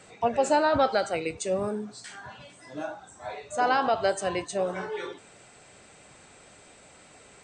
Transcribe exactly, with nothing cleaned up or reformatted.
Magpasalamat na sa lechon. Salamat na sa lechon.